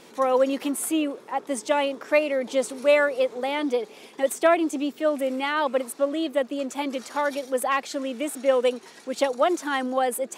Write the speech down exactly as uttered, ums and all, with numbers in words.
Bro, and you can see at this giant crater just where it landed. Now it's starting to be filled in now, but it's believed that the intended target was actually this building, which at one time was a